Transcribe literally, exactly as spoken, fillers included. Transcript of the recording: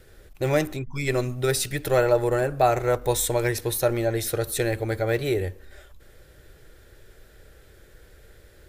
Nel momento in cui io non dovessi più trovare lavoro nel bar, posso magari spostarmi nella ristorazione come cameriere.